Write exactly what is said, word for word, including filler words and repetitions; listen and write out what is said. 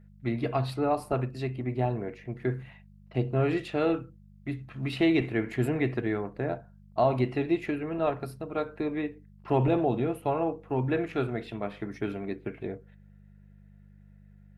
bilgi açlığı asla bitecek gibi gelmiyor. Çünkü teknoloji çağı bir, bir şey getiriyor, bir çözüm getiriyor ortaya. Ama getirdiği çözümün arkasında bıraktığı bir problem oluyor. Sonra o problemi çözmek için başka bir çözüm getiriliyor.